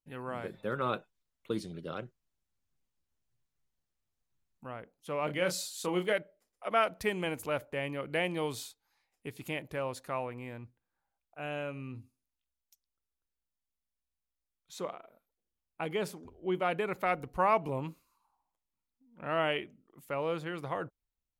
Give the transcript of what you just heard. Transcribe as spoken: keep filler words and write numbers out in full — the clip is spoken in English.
You're right. But they're not pleasing to God. Right. So I guess, so we've got about ten minutes left, Daniel. Daniel's, if you can't tell, is calling in. Um. So I guess we've identified the problem. All right, fellas, here's the hard